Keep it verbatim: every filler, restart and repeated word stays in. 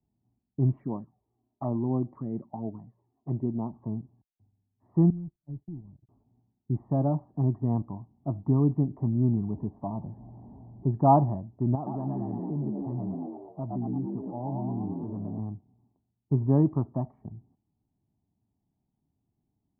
In short, our Lord prayed always and did not faint. Sinless as he was, he set us an example of diligent communion with his Father. His Godhead did not render him independent of the use of all means as a man. His very perfection